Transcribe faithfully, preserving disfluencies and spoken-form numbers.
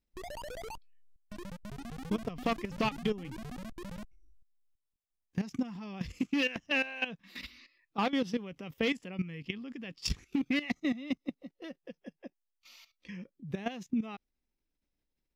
What the fuck is Doc doing? That's not how I... Obviously with the face that I'm making, look at that. That's not...